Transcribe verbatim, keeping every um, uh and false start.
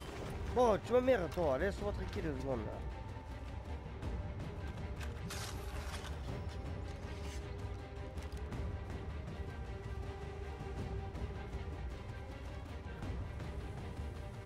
Bom, tu vas merde, toi, laisse-moi tranquille deux secondes là.